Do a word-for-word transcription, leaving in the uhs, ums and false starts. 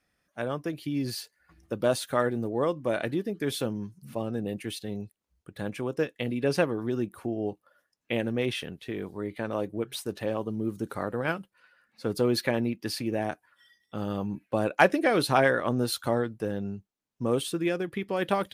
I don't think he's the best card in the world, but I do think there's some fun and interesting potential with it. And he does have a really cool animation too, where he kind of like whips the tail to move the card around. So it's always kind of neat to see that. Um, but I think I was higher on this card than most of the other people I talked